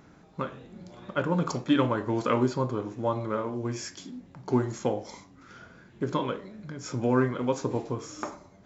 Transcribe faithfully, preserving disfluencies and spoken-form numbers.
like I don't want to complete all my goals I always want to have one where I always keep going for if not like it's boring like what's the purpose